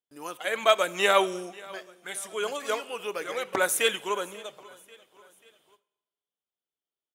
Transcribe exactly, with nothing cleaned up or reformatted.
Aimba ba niaou mais siko yango yango placer likolo ba ninga